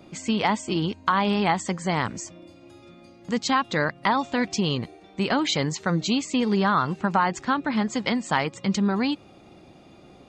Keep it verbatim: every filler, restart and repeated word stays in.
C S E, I A S exams. The chapter, L thirteen, The Oceans from G C Liang provides comprehensive insights into marine